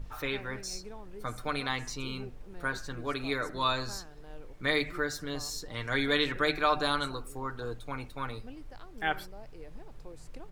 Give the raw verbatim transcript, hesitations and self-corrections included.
favorites from twenty nineteen. Preston, what a year it was. Merry Christmas, and are you ready to break it all down and look forward to twenty twenty? Absolutely.